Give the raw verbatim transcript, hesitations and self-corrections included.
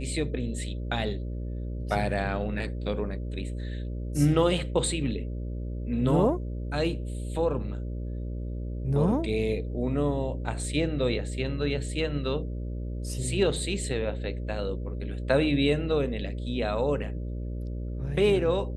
ejercicio principal para un actor o una actriz. No es posible. No, ¿No? hay forma. ¿No? Porque uno haciendo y haciendo y haciendo, sí. sí o sí se ve afectado, porque lo está viviendo en el aquí y ahora. Ay, pero